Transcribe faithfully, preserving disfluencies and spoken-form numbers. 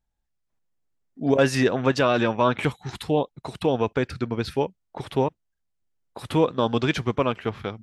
Ou vas-y, on va dire, allez, on va inclure Courtois. Courtois, on va pas être de mauvaise foi. Courtois. Courtois, non, Modric, on peut pas l'inclure, frère.